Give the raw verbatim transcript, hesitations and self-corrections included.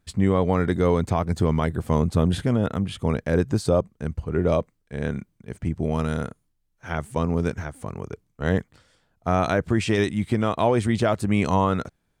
just knew I wanted to go and talk into a microphone. So I'm just gonna I'm just going to edit this up and put it up. And if people want to have fun with it, have fun with it. Right? Uh, I appreciate it. You can always reach out to me on